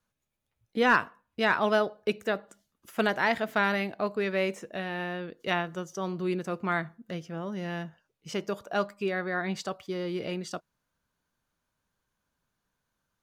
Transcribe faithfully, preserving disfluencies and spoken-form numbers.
Ja, ja, alhoewel ik dat vanuit eigen ervaring ook weer weet, uh, ja, dat dan doe je het ook maar, weet je wel. Je, je zet toch elke keer weer een stapje, je ene stap